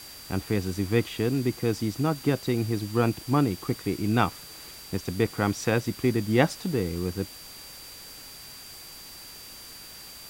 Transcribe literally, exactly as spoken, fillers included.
and faces eviction because he's not getting his rent money quickly enough. Mister Bikram says he pleaded yesterday with the